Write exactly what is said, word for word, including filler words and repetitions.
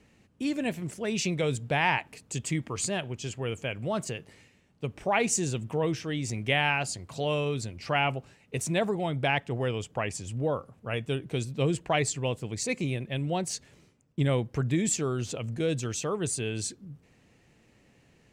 even if inflation goes back to two percent, which is where the Fed wants it, the prices of groceries and gas and clothes and travel, it's never going back to where those prices were, right? Because those prices are relatively sticky. And, and once, you know, producers of goods or services